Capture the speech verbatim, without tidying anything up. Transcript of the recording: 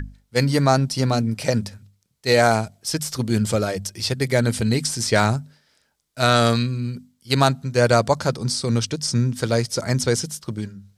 wenn jemand jemanden kennt, der Sitztribünen verleiht, ich hätte gerne für nächstes Jahr ähm, jemanden, der da Bock hat, uns zu unterstützen, vielleicht so ein, zwei Sitztribünen